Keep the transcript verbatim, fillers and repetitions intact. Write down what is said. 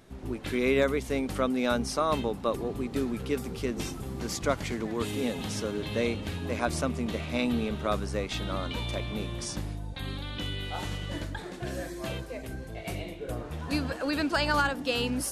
We create everything from the ensemble, but what we do, we give the kids the structure to work in so that they, they have something to hang the improvisation on, the techniques. We've, we've been playing a lot of games